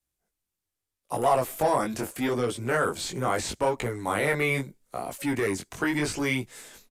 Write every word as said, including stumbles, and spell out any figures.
a lot of fun to feel those nerves. You know, I spoke in Miami uh, a few days previously.